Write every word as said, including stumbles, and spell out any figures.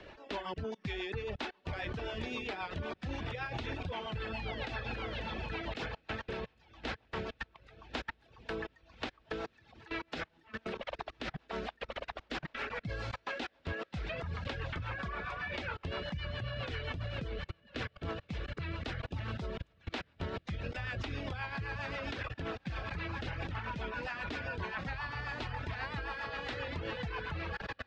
Vamos querer Caetania no Puga de